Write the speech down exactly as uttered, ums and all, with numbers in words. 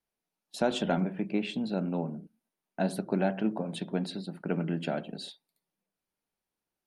Such ramifications are known as the collateral consequences of criminal charges.